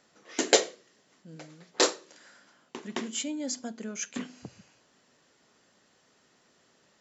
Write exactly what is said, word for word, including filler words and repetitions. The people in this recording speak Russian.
приключения смотрешки